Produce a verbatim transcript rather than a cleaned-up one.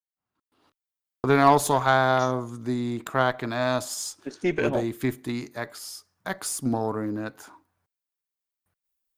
Then I also have the Kraken S with a fifty X X motor in it.